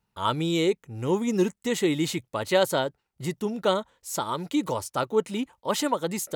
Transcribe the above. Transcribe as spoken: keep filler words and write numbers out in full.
आमी एक नवी नृत्य शैली शिकपाचे आसात जी तुमकां सामकी घोस्ताक वतली अशें म्हाका दिसता.